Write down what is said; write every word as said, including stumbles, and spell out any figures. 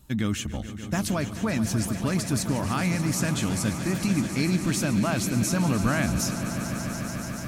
Negotiable. That's why Quince is the place to score high-end essentials at fifty to eighty percent less than similar brands.